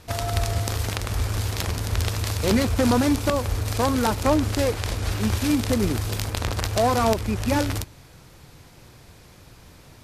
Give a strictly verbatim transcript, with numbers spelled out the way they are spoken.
En este momento son las once y quince minutos. Hora oficial